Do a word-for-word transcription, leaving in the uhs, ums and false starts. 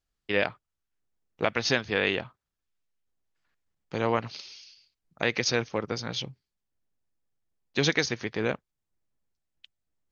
idea. La presencia de ella. Pero bueno, hay que ser fuertes en eso. Yo sé que es difícil, ¿eh?